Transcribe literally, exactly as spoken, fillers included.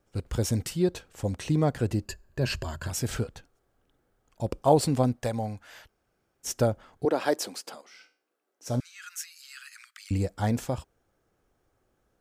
wird präsentiert vom Klimakredit der Sparkasse Fürth. Ob Außenwanddämmung oder Heizungstausch. Sanieren Sie Ihre Immobilie einfach